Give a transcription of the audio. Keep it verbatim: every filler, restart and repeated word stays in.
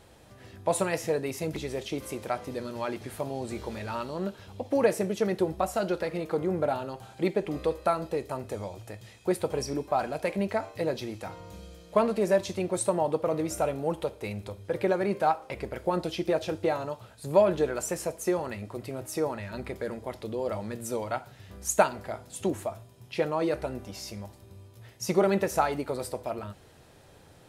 Possono essere dei semplici esercizi tratti dai manuali più famosi come l'Anon, oppure semplicemente un passaggio tecnico di un brano ripetuto tante e tante volte, questo per sviluppare la tecnica e l'agilità. Quando ti eserciti in questo modo però devi stare molto attento, perché la verità è che per quanto ci piaccia il piano, svolgere la stessa azione in continuazione anche per un quarto d'ora o mezz'ora stanca, stufa, ci annoia tantissimo. Sicuramente sai di cosa sto parlando.